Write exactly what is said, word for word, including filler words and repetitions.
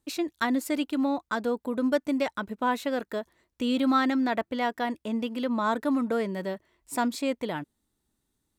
ഷൻ അനുസരിക്കുമോ അതോ കുടുംബത്തിന്റെ അഭിഭാഷകർക്ക് തീരുമാനം നടപ്പിലാക്കാൻ എന്തെങ്കിലും മാർഗമുണ്ടോ എന്നത് സംശയത്തിലാണ്.